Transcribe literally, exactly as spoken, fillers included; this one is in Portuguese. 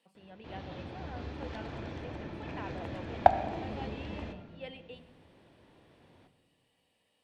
assim, amigavelmente, ah, não foi nada, não foi nada, não foi nada. Mas aí, e ele...